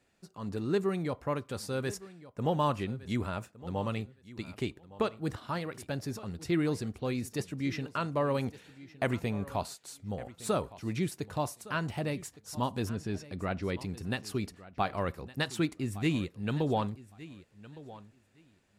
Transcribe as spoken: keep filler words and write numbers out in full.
on delivering your product or service, the more margin you have, the more money that you keep. But with higher expenses on materials, employees, distribution, and borrowing, everything costs more. So, to reduce the costs and headaches, smart businesses are graduating to NetSuite by Oracle. NetSuite is the number one